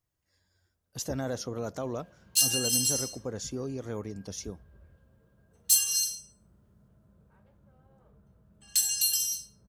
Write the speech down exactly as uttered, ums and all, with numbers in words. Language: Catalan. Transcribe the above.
Estan ara sobre la taula els elements de recuperació i reorientació.